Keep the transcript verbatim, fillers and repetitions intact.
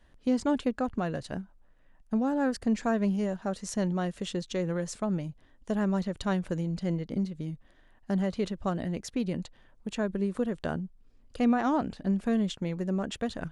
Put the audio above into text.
He has not yet got my letter, and while I was contriving here how to send my officious gaoleress from me, that I might have time for the intended interview, and had hit upon an expedient, which I believe would have done, came my aunt, and furnished me with a much better.